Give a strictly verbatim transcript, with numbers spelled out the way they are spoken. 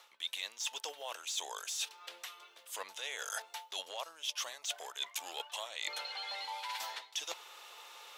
begins with a water source. From there, the water is transported through a pipe to the